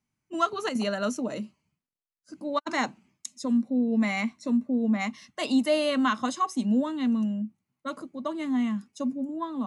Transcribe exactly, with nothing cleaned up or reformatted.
มึงว่ากูใส่สีอะไรแล้วสวยคือกูว่าแบบชมพูแม้ชมพูแม้แต่อีเจมอ่ะเขาชอบสีม่วงไงมึงแล้วคือกูต้องยังไงอ่ะชมพูม่วงเหรอ